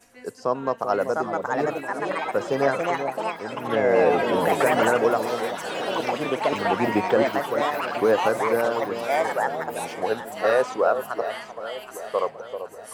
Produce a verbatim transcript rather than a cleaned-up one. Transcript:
اتصنت على باب المدير، فسمع ان المكالمه اللي انا بقولها المدير بيتكلم المدير بيتكلم شويه فزه ومش مهم ناس، وقام ضرب